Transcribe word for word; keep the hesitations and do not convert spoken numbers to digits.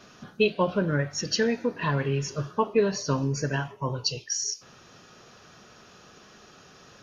He often wrote satirical parodies of popular songs about politics.